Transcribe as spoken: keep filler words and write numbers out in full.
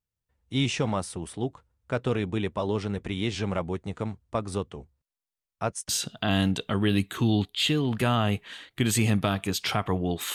И еще масса услуг, которые были положены приезжим работникам по Кзоту. And a really cool, chill guy. Good to see him back as Trapper Wolf.